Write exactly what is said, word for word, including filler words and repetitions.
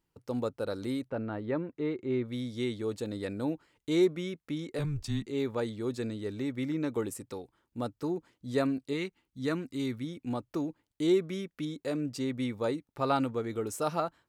ಹತ್ತೊಂಬತ್ತರಲ್ಲಿ ತನ್ನ ಎಂಎಎವಿಎ ಯೋಜನೆಯನ್ನು ಎಬಿ ಪಿಎಂಜೆಎವೈ ಯೋಜನೆಯಲ್ಲಿ ವಿಲೀನಗೊಳಿಸಿತು ಮತ್ತು ಎಂಎ, ಎಂಎವಿ ಮತ್ತು ಎಬಿ ಪಿಎಂಜೆಬಿವೈ ಫಲಾನುಭವಿಗಳು ಸಹ